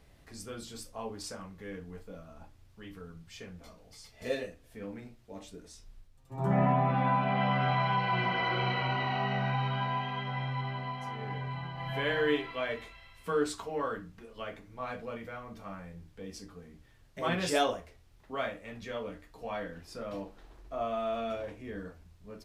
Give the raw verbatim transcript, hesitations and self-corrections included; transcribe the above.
Because those just always sound good with uh, reverb shin pedals. Hit it. Feel me? Watch this. Dude. Very, like, first chord, like My Bloody Valentine, basically. Angelic. Minus, right, angelic choir. So, uh, here, let's